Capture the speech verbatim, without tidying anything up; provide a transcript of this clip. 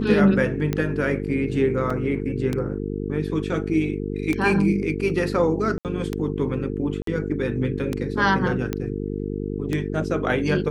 कि आप हम्म। Badminton try कीजिएगा, ये कीजिएगा। मैं सोचा कि एक हाँ ही एक ही जैसा होगा दोनों स्पोर्ट, तो मैंने पूछ लिया कि बैडमिंटन कैसा हाँ खेला हाँ। जाता है। मुझे इतना सब आइडिया जी। तो